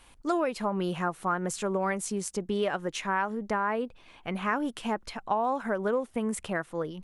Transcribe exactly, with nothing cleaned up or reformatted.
Lori told me how fond Mister Lawrence used to be of the child who died and how he kept all her little things carefully.